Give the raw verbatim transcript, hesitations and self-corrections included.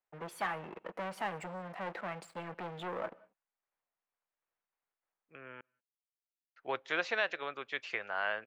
准备下雨了，但是下雨之后呢，它就突然之间又变热了。嗯，我觉得现在这个温度就挺难